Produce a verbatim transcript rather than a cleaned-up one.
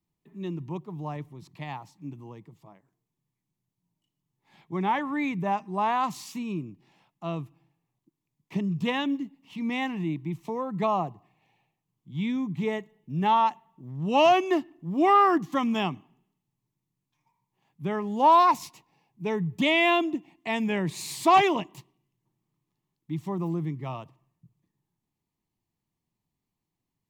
written in the book of life was cast into the lake of fire. When I read that last scene of condemned humanity before God, you get not one word from them. They're lost, they're damned, and they're silent before the living God.